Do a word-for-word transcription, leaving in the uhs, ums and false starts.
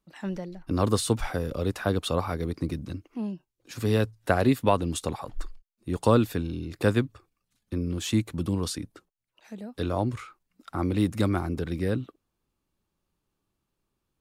الحمد لله. النهارده الصبح قريت حاجه بصراحه عجبتني جدا. م. شوف، هي تعريف بعض المصطلحات. يقال في الكذب انه شيك بدون رصيد. حلو. العمر عمليه جمع عند الرجال